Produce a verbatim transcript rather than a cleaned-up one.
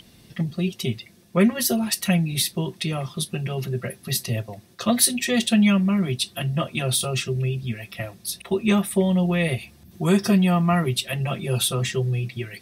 Completed. When was the last time you spoke to your husband over the breakfast table? Concentrate on your marriage and not your social media accounts. Put your phone away. Work on your marriage and not your social media accounts.